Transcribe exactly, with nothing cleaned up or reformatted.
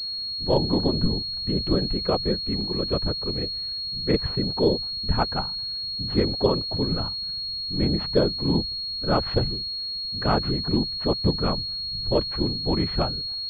Bangabandhu T twenty কাপের টিমগুলো যথাক্রমে Beximco Dhaka, Gemcon Khulna, minister group Rajshahi, Gazi group Chittagong, Fortune Barishal,